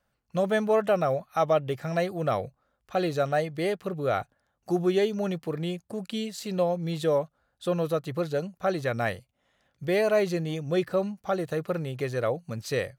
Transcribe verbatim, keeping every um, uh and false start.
November दानाव आबाद दैखांनाय उनाव फालिजानाय बे फोर्बोआ गुबैयै मणिपुरनि कुकी-चिन-मिज' जनजातिफोरजों फालिजानाय बे रायजोनि मैखोम फालिथायफोरनि गेजेराव मोनसे।